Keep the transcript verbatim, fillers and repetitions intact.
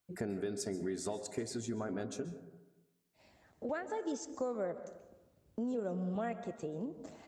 convincing results cases you might mention? Once I discovered neuromarketing,